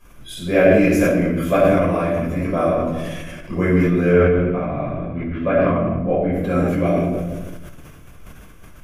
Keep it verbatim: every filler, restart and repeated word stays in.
So the idea is that we reflect on our life and think about the way we live. Uh, we reflect on what we've done throughout